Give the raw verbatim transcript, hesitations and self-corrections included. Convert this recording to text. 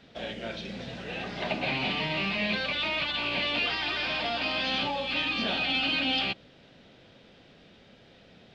Okay, got you.